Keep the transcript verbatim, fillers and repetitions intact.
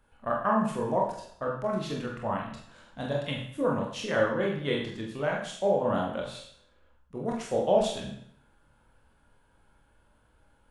Our arms were locked, our bodies intertwined, and that infernal chair radiated its legs all around us. The watchful Austin